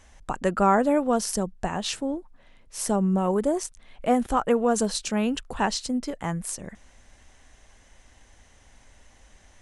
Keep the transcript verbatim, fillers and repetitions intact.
But the gardener was so bashful, so modest, and thought it was a strange question to answer.